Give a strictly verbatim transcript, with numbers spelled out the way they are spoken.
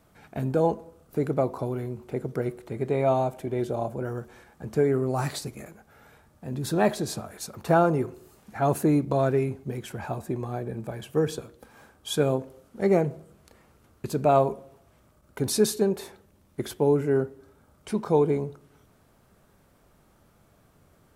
And don't think about coding. Take a break, take a day off, two days off, whatever, until you're relaxed again. And do some exercise. I'm telling you, healthy body makes for healthy mind and vice versa. So again, it's about consistent exposure to coding